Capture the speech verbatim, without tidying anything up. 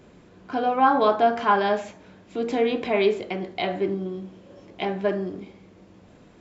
Colora Water Colours Furtere Paris and Avene Avene